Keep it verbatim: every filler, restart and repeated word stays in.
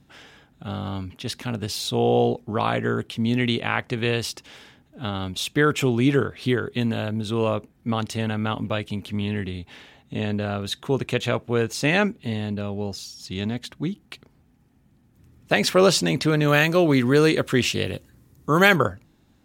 um, just kind of this soul rider, community activist, um, spiritual leader here in the Missoula, Montana mountain biking community. And uh, it was cool to catch up with Sam, and uh, we'll see you next week. Thanks for listening to A New Angle. We really appreciate it. Remember,